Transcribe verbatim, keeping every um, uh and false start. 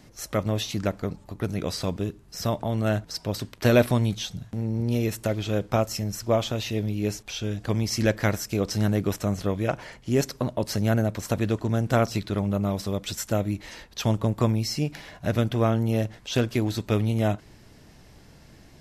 sprawności dla konkretnej osoby, są one w sposób telefoniczny. Nie jest tak, że pacjent zgłasza się i jest przy komisji lekarskiej oceniany jego stan zdrowia. Jest on oceniany na podstawie dokumentacji, którą dana osoba przedstawi członkom komisji, ewentualnie wszelkie uzupełnienia